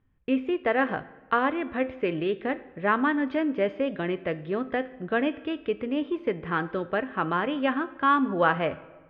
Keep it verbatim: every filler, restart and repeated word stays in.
इसी तरह आर्यभट्ट से लेकर रामानुजन जैसे गणितज्ञों तक गणित के कितने ही सिद्धांतों पर हमारे यहाँ काम हुआ है।